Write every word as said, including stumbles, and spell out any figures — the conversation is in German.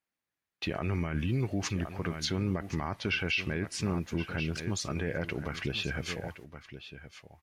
Die Anomalien rufen die Produktion magmatischer Schmelzen und Vulkanismus an der Erdoberfläche hervor.